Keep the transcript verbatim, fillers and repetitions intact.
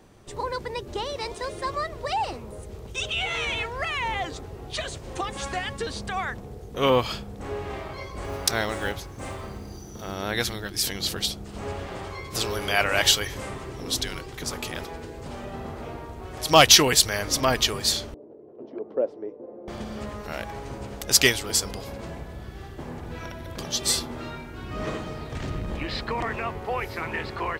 Won't open the gate until someone wins. Yay, Raz! Just punch that to start. Ugh. Alright, I'm gonna grab... Uh, I guess I'm gonna grab these things first. Doesn't really matter, actually. I'm just doing it because I can. It's my choice, man. It's my choice. Don't you oppress me. Alright. This game's really simple. Alright, punch this. You score enough points on this course.